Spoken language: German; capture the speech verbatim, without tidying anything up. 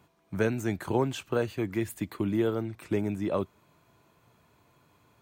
Wenn Synchronsprecher gestikulieren, klingen sie authentisch.